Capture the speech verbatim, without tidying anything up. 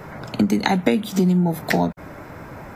And then I beg you in the name of God,